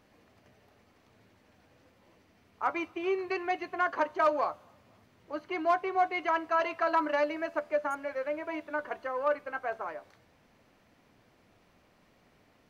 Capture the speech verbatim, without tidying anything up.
अभी तीन दिन में जितना खर्चा हुआ उसकी मोटी मोटी जानकारी कल हम रैली में सबके सामने दे देंगे, भाई इतना खर्चा हुआ और इतना पैसा आया।